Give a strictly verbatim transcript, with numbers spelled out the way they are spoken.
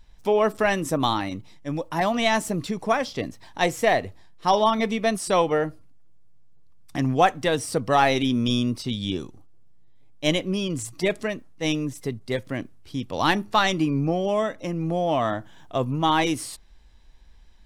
four friends of mine, and I only asked them two questions. I said, how long have you been sober? And what does sobriety mean to you? And it means different things to different people. I'm finding more and more of my